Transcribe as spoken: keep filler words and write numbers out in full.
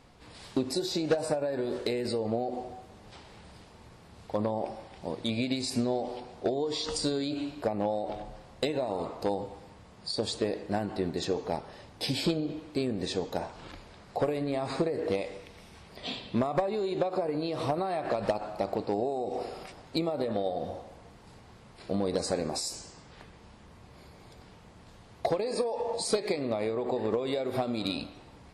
映し出される映像もこのイギリスの王室一家の笑顔と、そして何て言うんでしょうか、気品っていうんでしょうか、これにあふれてまばゆいばかりに華やかだったことを今でも思い出されます。これぞ世間が喜ぶロイヤルファミリー